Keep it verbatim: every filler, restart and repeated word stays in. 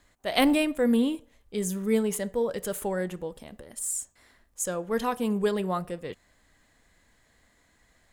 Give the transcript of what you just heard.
The end game for me is really simple. It's a forageable campus. So we're talking Willy Wonka vision.